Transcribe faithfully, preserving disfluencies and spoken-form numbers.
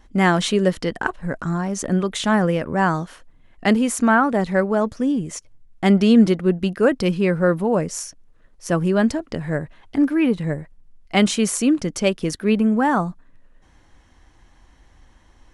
Now she lifted up her eyes and looked shyly at Ralph, and he smiled at her well pleased, and deemed it would be good to hear her voice. So he went up to her and greeted her, and she seemed to take his greeting well.